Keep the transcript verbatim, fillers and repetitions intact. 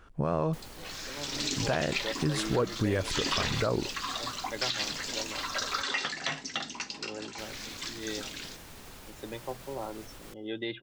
Well, that is what we have to find out. Vai ser bem calculado, assim. Aí eu deixo